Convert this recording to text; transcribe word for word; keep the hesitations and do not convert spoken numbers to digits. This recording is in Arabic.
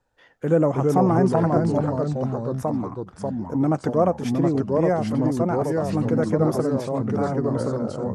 الا لو إلا لو هتصنع انت هتصنع انت منتج منتج انت هتصنع. هتصنع. انما التجاره انما تشتري التجاره وتبيع في تشتري المصانع، اصل وتبيع اصلا في كده كده المصانع، مثلا اصلا السوق كده بتاع كده مثلا ال- سواء